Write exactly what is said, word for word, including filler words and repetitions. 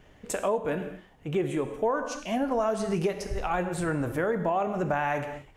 To open, it gives you a porch and it allows you to get to the items that are in the very bottom of the bag